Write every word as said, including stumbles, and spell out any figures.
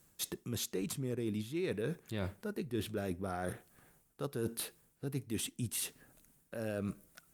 st- me steeds meer realiseerde... Ja. dat ik dus blijkbaar... dat, het, dat ik dus iets... Um,